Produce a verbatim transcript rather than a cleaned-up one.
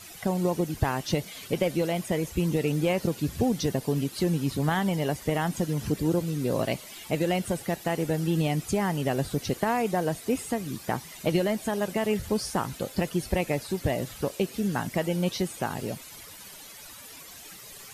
un luogo di pace ed è violenza respingere indietro chi fugge da condizioni disumane nella speranza di un futuro migliore. È violenza scartare bambini e anziani dalla società e dalla stessa vita. È violenza allargare il fossato tra chi spreca il superfluo e chi manca del necessario.